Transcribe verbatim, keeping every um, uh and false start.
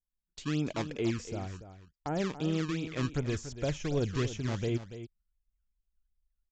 Teen of A-Side. I'm Andy, and for this special edition of A